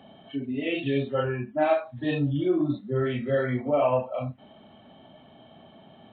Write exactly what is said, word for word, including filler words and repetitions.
through the ages, but it has not been used very, very well. Um,